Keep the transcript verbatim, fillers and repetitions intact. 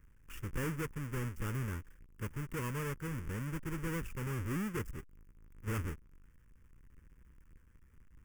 সেটাই যখন ব্যাংক জানে না, তখন তো আমার অ্যাকাউন্ট বন্ধ করে দেওয়ার সময় হয়েই গেছে। গ্রাহক